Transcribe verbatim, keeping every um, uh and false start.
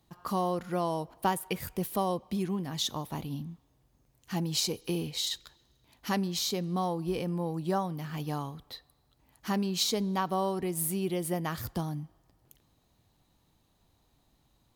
کار را و از اختفا بیرونش آوریم. همیشه عشق، همیشه مایع مویان حیات، همیشه نوار زیر زنخدان.